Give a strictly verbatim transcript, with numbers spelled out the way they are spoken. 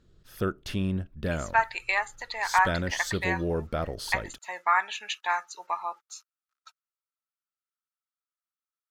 thirteen down. Es war die erste derartige Spanish Civil War battle site. Eines taiwanischen Staatsoberhaupts.